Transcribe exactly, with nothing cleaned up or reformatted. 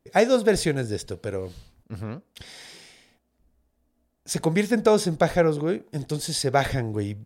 Hay dos versiones de esto, pero... Uh-huh. Se convierten todos en pájaros, güey. Entonces se bajan, güey.